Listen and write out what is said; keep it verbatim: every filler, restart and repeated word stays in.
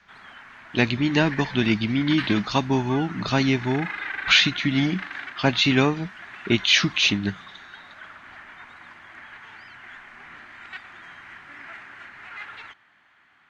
La gmina borde les gminy de Grabowo, Grajewo, Przytuły, Radzyłów et Szczuczyn.